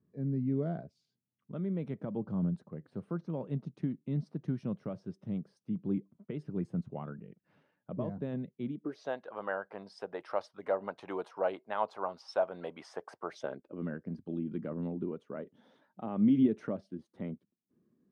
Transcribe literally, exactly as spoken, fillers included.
in the U S. Let me make a couple comments quick. So first of all, institu- institutional trust has tanked steeply, basically since Watergate. About yeah. then, eighty percent of Americans said they trusted the government to do what's right. Now it's around seven, maybe six percent of Americans believe the government will do what's right. Uh, media trust is tanked